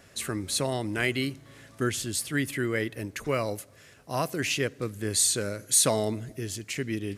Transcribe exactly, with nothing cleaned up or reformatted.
It's from Psalm ninety, verses three through eight and twelve. Authorship of this uh, psalm is attributed